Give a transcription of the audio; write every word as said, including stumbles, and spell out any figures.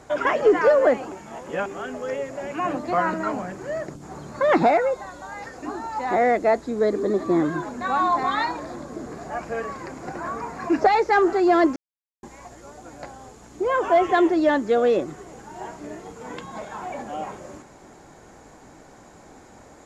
How you doing? Yeah. Mama, come on. Hi, Harry. Harry, I got you right up in the camera. Say something to young Yeah, say something to young Joanne.